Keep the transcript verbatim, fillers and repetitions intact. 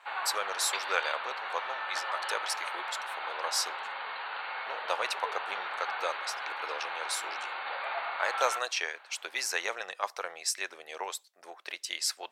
с вами рассуждали об этом в одном из октябрьских выпусков email-рассылки. Ну, давайте пока примем как данность для продолжения рассуждений. А это означает, что весь заявленный авторами исследования рост двух третей свода